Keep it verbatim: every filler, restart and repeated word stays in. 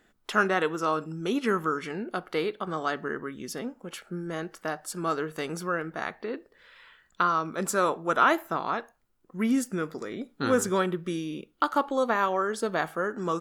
Turned out it was a major version update on the library we're using, which meant that some other things were impacted. Um, and so what I thought, reasonably, mm. was going to be a couple of hours of effort, most